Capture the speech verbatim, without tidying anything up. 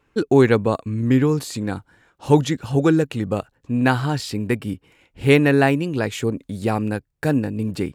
ꯑꯣꯏꯔꯕ ꯃꯤꯔꯣꯜꯁꯤꯡꯅ ꯍꯧꯖꯤꯛ ꯍꯧꯒꯠꯂꯛꯂꯤꯕ ꯅꯍꯥꯁꯤꯡꯗꯒꯤ ꯍꯦꯟꯅ ꯂꯥꯏꯅꯤꯡ ꯂꯥꯏꯁꯣꯟ ꯌꯥꯝꯅ ꯀꯟꯅ ꯅꯤꯡꯖꯩ꯫